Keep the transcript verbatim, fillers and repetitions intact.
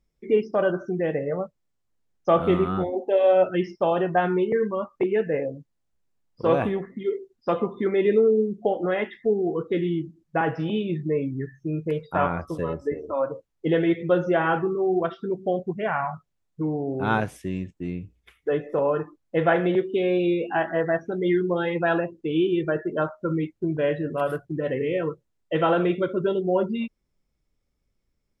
tem a história da Cinderela, só que ele Ah, conta a história da meia-irmã feia dela. Só que ué. o filme, só que o filme ele não, con- não é tipo aquele da Disney, assim, que a gente tá Ah, sei, acostumado da sei. história. Ele é meio que baseado no, acho que no conto real do, Ah, sim, sim. da história. É, vai meio que a- é, vai essa meia-irmã, aí vai ela é feia, vai ter, ela fica meio que com inveja lá da Cinderela. Aí vai ela meio que vai fazendo um monte de